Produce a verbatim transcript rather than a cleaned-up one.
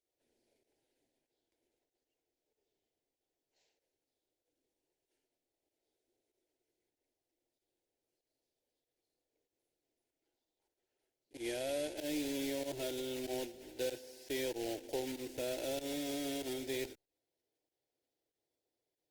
يا أيها المدثر قم فأنذر